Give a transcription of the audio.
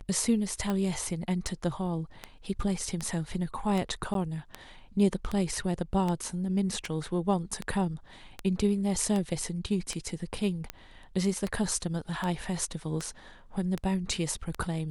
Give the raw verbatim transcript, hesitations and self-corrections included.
As soon as Taliesin entered the hall, he placed himself in a quiet corner, near the place where the bards and the minstrels were wont to come, in doing their service and duty to the king, as is the custom at the high festivals, when the bounteous proclaim